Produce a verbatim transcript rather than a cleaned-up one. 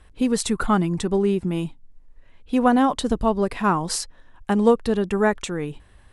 He was too cunning to believe me. He went out to the public house and looked at a directory.